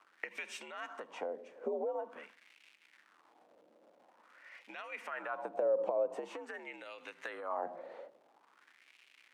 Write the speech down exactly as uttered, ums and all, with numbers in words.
If it's not the church, who will it be? Now we find out that there are politicians, and you know that they are